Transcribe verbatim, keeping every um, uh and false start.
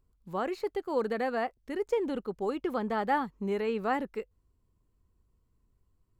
வருஷத்துக்கு ஒரு தடவ திருச்செந்தூருக்கு போயிட்டு வந்தா தான் நிறைவா இருக்கு.